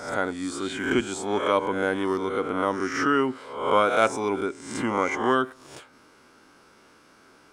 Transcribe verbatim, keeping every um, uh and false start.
kind of useless. You could just look up a menu or look up a number true, but that's a little bit too much work.